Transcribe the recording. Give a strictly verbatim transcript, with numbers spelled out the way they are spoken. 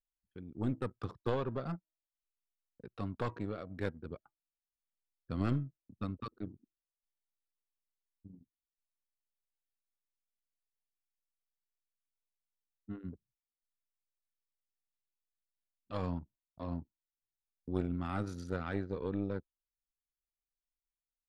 في ال... وانت بتختار بقى تنتقي بقى بجد بقى. تمام، تنتقي. مم. اه اه. والمعزة عايز اقول لك،